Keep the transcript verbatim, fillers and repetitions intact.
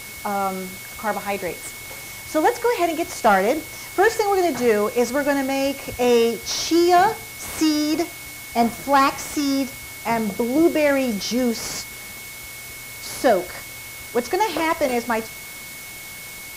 um, carbohydrates. So let's go ahead and get started. First thing we're going to do is we're going to make a chia seed and flaxseed and blueberry juice soak. What's going to happen is my